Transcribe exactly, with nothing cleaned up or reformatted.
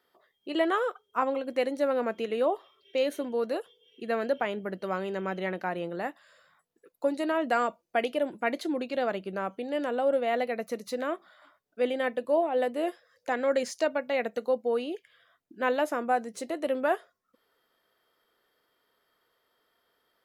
இல்லைனா அவங்களுக்கு தெரிஞ்சவங்க மத்தியிலையோ பேசும்போது இதை வந்து பயன்படுத்துவாங்க இந்த மாதிரியான காரியங்களை. கொஞ்ச நாள் தான் படிக்கிற படித்து முடிக்கிற வரைக்கும் தான். பின்ன நல்ல ஒரு வேலை கிடச்சிருச்சுன்னா வெளிநாட்டுக்கோ அல்லது தன்னோட இஷ்டப்பட்ட இடத்துக்கோ போய் நல்லா சம்பாதிச்சுட்டு திரும்ப